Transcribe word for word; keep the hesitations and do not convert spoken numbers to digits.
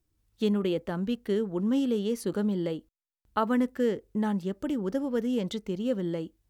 என்னுடைய தம்பிக்கு உண்மையிலேயே சுகமில்லை, அவனுக்கு நான் எப்படி உதவுவது என்று தெரியவில்லை.